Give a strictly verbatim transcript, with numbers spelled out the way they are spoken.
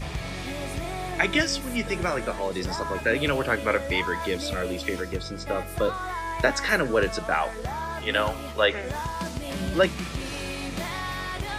I guess when you think about like the holidays and stuff like that, you know, we're talking about our favorite gifts and our least favorite gifts and stuff, but that's kind of what it's about, you know, like, like